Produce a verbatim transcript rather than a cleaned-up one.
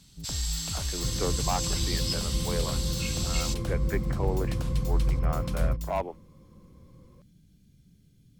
uh, to restore democracy in Venezuela. Uh, we've got big coalitions working on the problem